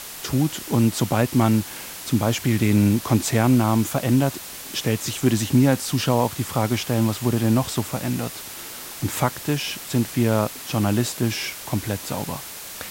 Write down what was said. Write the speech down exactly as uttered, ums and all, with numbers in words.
tut. Und sobald man zum Beispiel den Konzernnamen verändert, stellt sich, würde sich mir als Zuschauer auch die Frage stellen, was wurde denn noch so verändert? Und faktisch sind wir journalistisch komplett sauber.